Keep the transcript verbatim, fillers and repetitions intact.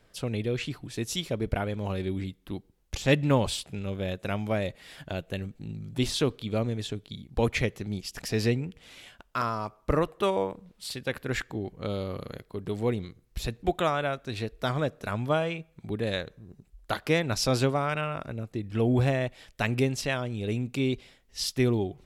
co nejdelších úsecích, aby právě mohli využít tu přednost nové tramvaje, ten vysoký, velmi vysoký počet míst k sezení. A proto si tak trošku uh, jako dovolím předpokládat, že tahle tramvaj bude také nasazována na ty dlouhé tangenciální linky stylu